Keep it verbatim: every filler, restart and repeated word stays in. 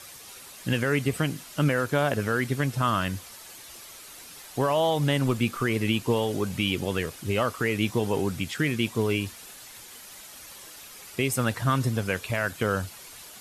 in a very different America at a very different time, where all men would be created equal, would be, well, they are, they are created equal, but would be treated equally based on the content of their character,